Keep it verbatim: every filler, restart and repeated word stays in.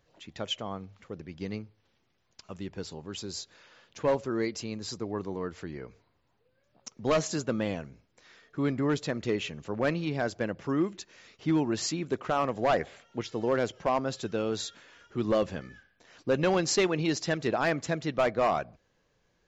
which he touched on toward the beginning of the epistle. Verses twelve through eighteen, this is the word of the Lord for you. Blessed is the man who endures temptation, for when he has been approved, he will receive the crown of life, which the Lord has promised to those who love him. Let no one say when he is tempted, I am tempted by God.